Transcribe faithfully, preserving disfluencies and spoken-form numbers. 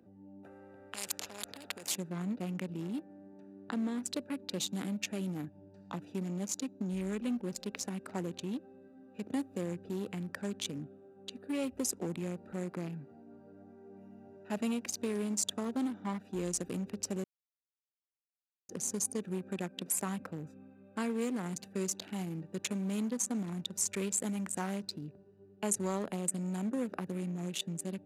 I've partnered with Siobhan Bengali, a master practitioner and trainer of humanistic neuro-linguistic psychology, hypnotherapy, and coaching to create this audio program. Having experienced twelve and a half years of infertility assisted reproductive cycles, I realized firsthand the tremendous amount of stress and anxiety, as well as a number of other emotions that